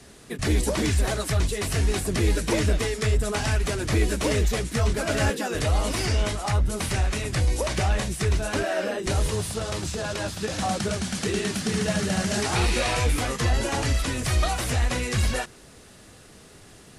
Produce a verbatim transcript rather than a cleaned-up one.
Bir de bir de her azan kesinlikle bir de bir de bir meydana er gelir. Bir de bir çempiyon gabeler gelir. Alsın adın senin daim zirvelere yazılsın şerefli adın bir filelere. Bir de olsa gelen biz seni izle.